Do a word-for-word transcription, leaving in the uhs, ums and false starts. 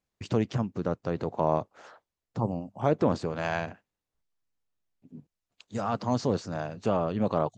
一人キャンプだったりとか、多分流行ってますよね。いやー、楽しそうですね。じゃあ、今から